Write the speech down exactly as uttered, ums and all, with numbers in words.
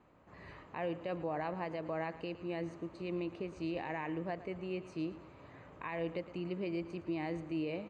আর ওইটা বড়া ভাজা, বড়াকে পেঁয়াজ কুচিয়ে মেখেছি আর আলু ভাতে দিয়েছি। আর ওইটা তিল ভেজেছি পেঁয়াজ দিয়ে।